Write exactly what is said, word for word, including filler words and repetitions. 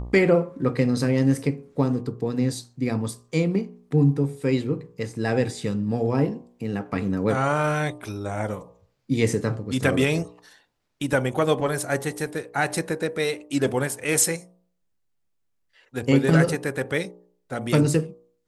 Pero lo que no sabían es que cuando tú pones, digamos, m.facebook es la versión mobile en la página web. Ah, claro. Y ese tampoco Y estaba también, bloqueado. y también cuando pones H T T H T T P y le pones S después Eh, del cuando, H T T P, cuando también. se,